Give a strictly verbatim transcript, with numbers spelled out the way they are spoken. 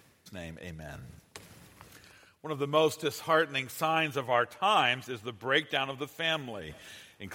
In Jesus' name, amen. One of the most disheartening signs of our times is the breakdown of the family.